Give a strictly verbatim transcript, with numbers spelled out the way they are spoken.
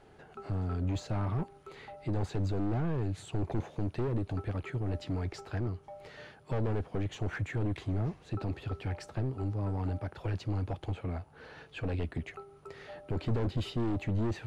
euh, du Sahara. Et dans cette zone-là, elles sont confrontées à des températures relativement extrêmes. Or, dans les projections futures du climat, ces températures extrêmes vont avoir un impact relativement important sur la, sur l'agriculture. Donc, identifier et étudier